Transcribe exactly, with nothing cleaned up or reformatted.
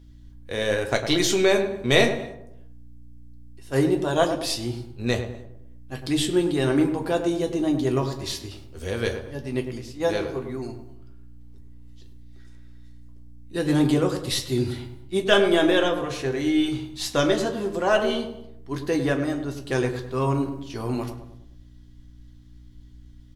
Ε, θα κλείσουμε με... Θα είναι παράληψη. Ναι. Να κλείσουμε και να μην πω κάτι για την Αγγελόχτιστη. Βέβαια. Για την εκκλησία Βέβαια. του χωριού μου. Για την Αγγελόχτιστη. Ήταν μια μέρα βροσερή, στα μέσα του Φεβράρι, που ήρθε για μένα το θυκιαλεκτόν και όμορφο.